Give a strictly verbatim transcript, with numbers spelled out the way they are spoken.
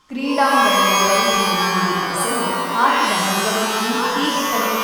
ಕ್ರೀಡಾಂಗಣದಲ್ಲಿ